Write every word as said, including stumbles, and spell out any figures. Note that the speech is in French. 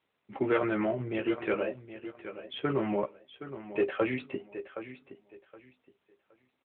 Le gouvernement mériterait, selon moi, d'être ajusté, d'être ajusté, d'être ajusté.